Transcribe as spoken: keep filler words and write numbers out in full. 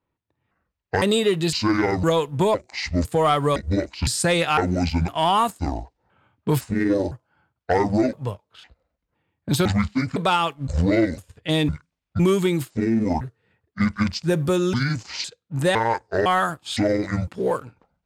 I needed to say I wrote books before I wrote books. Say I was an author before I wrote books. And so as we think about growth and moving forward, it's the beliefs that are so important.